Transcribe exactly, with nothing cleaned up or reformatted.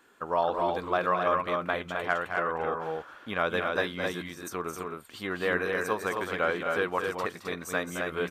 a role who then later on go on to be a major character, or you know they they use it sort of sort of here and there. And it's also because you know Third Watch is technically in the same universe